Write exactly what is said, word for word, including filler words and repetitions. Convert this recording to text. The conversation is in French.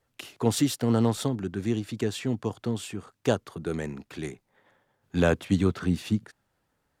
consiste en un ensemble de vérifications portant sur quatre domaines clés. La tuyauterie fixe,